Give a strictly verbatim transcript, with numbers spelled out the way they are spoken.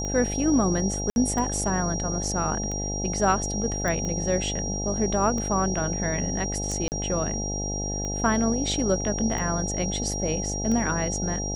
For a few moments, Lynn sat silent on the sod, exhausted with fright and exertion, while her dog fawned on her in an ecstasy of joy. Finally, she looked up into Alan's anxious face, and their eyes met.